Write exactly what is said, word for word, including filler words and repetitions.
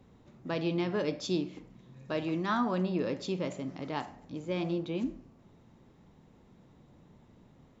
but you never achieve but you now only you achieve as an adult is there any dream